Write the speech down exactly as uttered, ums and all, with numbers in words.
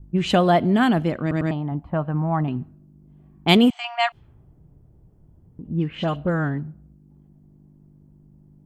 You shall let none of it remain until the morning. Anything that you shall burn.